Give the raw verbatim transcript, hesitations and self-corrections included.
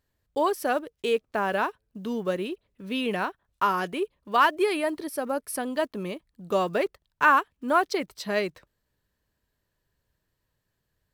ओ सभ एकतारा, दूबरी, वीणा आदि वाद्ययंत्रसभक संगत मे गबैत आ नचैत छथि।